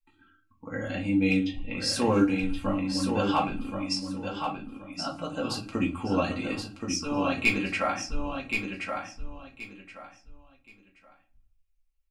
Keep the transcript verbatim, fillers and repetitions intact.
where uh, he made a sword made from one of the Hobbit movies. One of the Hobbit movies. I thought that was a pretty cool idea. It was a pretty so cool. I gave it a try. So I gave it a try. So I gave it a try.